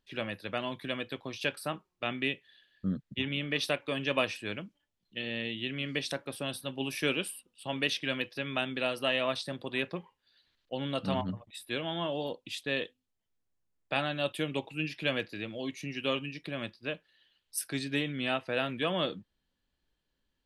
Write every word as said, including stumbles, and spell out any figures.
kilometre. Ben on kilometre koşacaksam ben bir yirmi yirmi beş dakika önce başlıyorum. E, yirmi yirmi beş dakika sonrasında buluşuyoruz. Son beş kilometremi ben biraz daha yavaş tempoda yapıp onunla tamamlamak Hı-hı. istiyorum ama o işte ben hani atıyorum dokuzuncu kilometredeyim. O üçüncü dördüncü kilometrede sıkıcı değil mi ya falan diyor ama